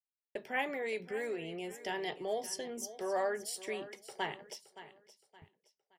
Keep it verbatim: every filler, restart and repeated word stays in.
The primary brewing is done at Molson's Burrard Street plant.